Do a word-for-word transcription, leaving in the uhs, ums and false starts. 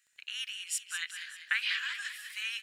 eighties, but I have a vague